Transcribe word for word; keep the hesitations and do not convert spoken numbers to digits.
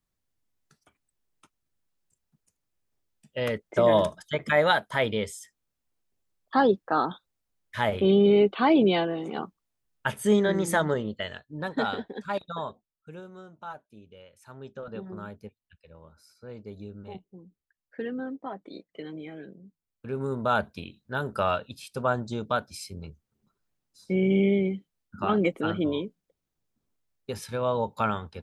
えーっ違う。と、正解はタイです。タイか。はい。ええー、タイにあるんや。暑いのにうん。寒いみたいな。なんか、タイのフルムーンパーティーで寒い島で行わうん。れてるんだけど、それで有名。ほうほう。フルムーンパーティーって何やるの？フルムーンパーティー。なんか、一晩中パーティーしてんねん。ええー、満なんか、あの、月の日に？いや、それはわからんけ